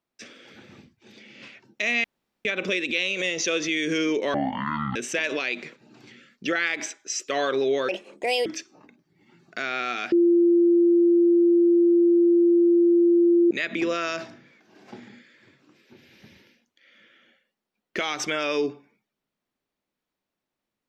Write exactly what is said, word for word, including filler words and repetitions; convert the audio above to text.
And you got to play the game, and it shows you who are the set, like Drax, Star-Lord, Groot, uh, Nebula, Cosmo,